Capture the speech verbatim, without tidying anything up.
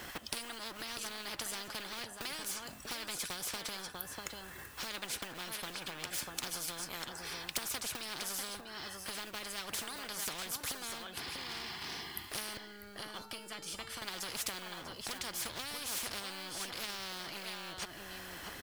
irgendeinem Open Air, sondern hätte sagen können, heute, Mädels, heute bin ich raus, heute, heute bin ich mit meinem Freund unterwegs. Also so, ja. Das hätte ich mir, also so, wir waren beide sehr autonom, das ist auch alles prima. Ähm, auch gegenseitig wegfahren, also ich dann runter zu euch ähm, und er irgendwie